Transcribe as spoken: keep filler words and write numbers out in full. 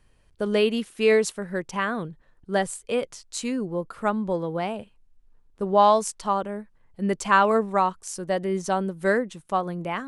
The lady fears for her town, lest it, too, will crumble away. The walls totter, and the tower rocks so that it is on the verge of falling down.